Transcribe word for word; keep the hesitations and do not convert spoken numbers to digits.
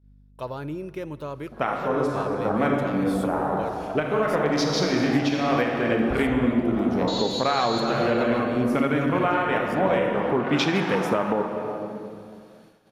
कवानीन के मुताबिक la cronaca di Sassari si avvicina alla rete nel primo minuto di gioco. Frau taglia la punizione dentro l'area, Moreno colpisce di testa a Borgo.